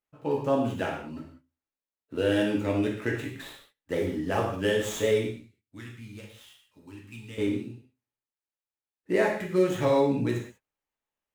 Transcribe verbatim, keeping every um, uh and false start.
or thumbs down. Then come the critics. They love their say. Will it be yes or will it be nay? The actor goes home with